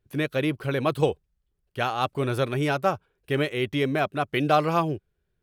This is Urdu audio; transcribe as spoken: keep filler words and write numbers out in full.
اتنے قریب کھڑے مت ہو! کیا آپ کو نظر نہیں آتا کہ میں اے ٹی ایم میں اپنا پن ڈال رہا ہوں؟